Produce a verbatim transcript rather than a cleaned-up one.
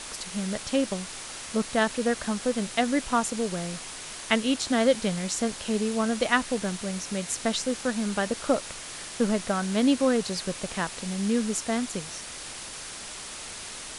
to him at table, looked after their comfort in every possible way, and each night at dinner sent Katy one of the apple dumplings made specially for him by the cook, who had gone many voyages with the captain and knew his fancies.